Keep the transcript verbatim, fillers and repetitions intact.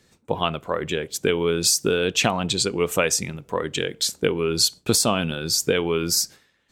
behind the project. There was the challenges that we were facing in the project. There was personas. There was